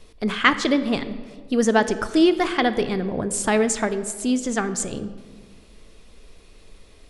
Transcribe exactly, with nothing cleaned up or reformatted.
And hatchet in hand, he was about to cleave the head of the animal when Cyrus Harding seized his arm, saying,